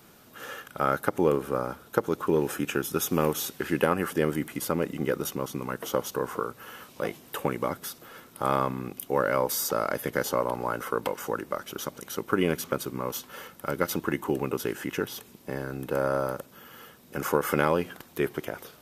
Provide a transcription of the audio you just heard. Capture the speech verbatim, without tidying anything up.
Uh, a couple of uh, couple of cool little features. This mouse, if you're down here for the M V P Summit, you can get this mouse in the Microsoft Store for like twenty bucks, um, or else uh, I think I saw it online for about forty bucks or something. So pretty inexpensive mouse. Uh, got some pretty cool Windows eight features. And uh, and for a finale, Dave Paquette.